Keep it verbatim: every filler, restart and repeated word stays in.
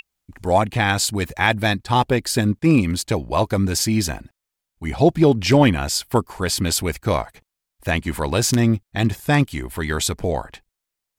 broadcasts with Advent topics and themes to welcome the season. We hope you'll join us for Christmas with Cook. Thank you for listening, and thank you for your support.